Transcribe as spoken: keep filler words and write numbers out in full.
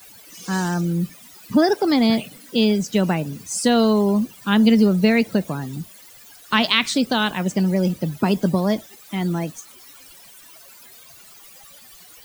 Um, Political Minute is Joe Biden. So I'm going to do a very quick one. I actually thought I was going to really have to bite the bullet and like